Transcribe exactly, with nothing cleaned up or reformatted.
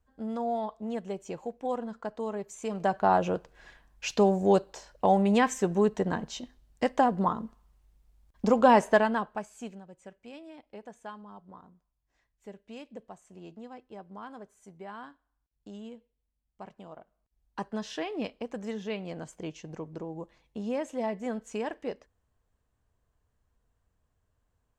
но не для тех упорных, которые всем докажут, что вот, а у меня все будет иначе. Это обман. Другая сторона пассивного терпения – это самообман. Терпеть до последнего и обманывать себя и партнера. Отношения – это движение навстречу друг другу. И если один терпит,